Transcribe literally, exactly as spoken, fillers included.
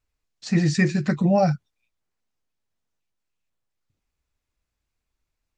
Sí, sí, sí, sí, está cómoda.